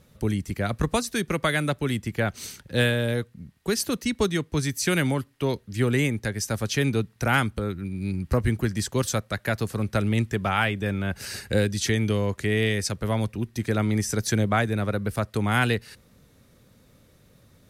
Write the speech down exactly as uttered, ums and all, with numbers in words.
politica. A proposito di propaganda politica, eh, questo tipo di opposizione molto violenta che sta facendo Trump, mh, proprio in quel discorso ha attaccato frontalmente Biden, eh, dicendo che sapevamo tutti che l'amministrazione Biden avrebbe fatto male.